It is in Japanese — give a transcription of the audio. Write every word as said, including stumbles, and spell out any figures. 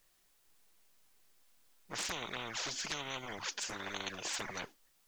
そう、うん、卒業はもう普通に住む。